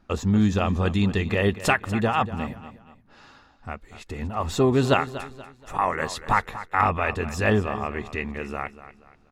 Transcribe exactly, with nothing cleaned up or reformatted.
Das mühsam verdiente Geld zack wieder abnehmen. Hab ich denen auch so gesagt. Faules Pack, arbeitet selber, hab ich denen gesagt.